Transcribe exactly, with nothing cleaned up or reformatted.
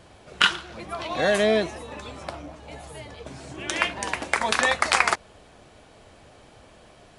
There it is. Come on, six.